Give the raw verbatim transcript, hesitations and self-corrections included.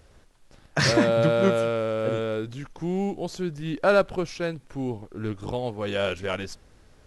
Euh, du coup, on se dit à la prochaine pour le grand voyage vers l'espace.